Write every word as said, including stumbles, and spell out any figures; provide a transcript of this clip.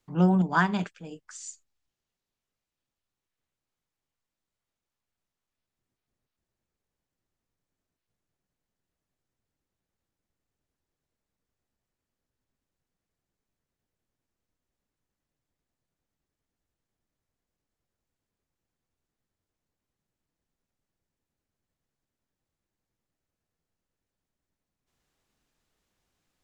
โรงหรือว่า Netflix